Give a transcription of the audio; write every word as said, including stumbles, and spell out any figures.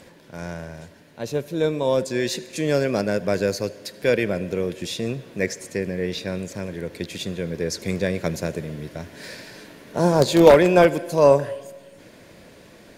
아, 아시아 필름 어워즈 십 주년을 맞아서 특별히 만들어주신 넥스트 제너레이션 상을 이렇게 주신 점에 대해서 굉장히 감사드립니다. 아, 아주 어린 날부터